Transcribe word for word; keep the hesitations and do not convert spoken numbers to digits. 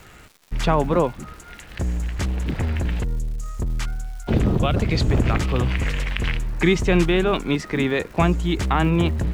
Ciao bro. Guardate che spettacolo. Cristian Belo mi scrive: quanti anni